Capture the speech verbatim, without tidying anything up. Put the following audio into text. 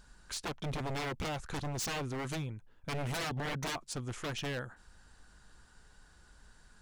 stepped into the narrow path cut in the side of the ravine, and inhaled more draughts of the fresh air.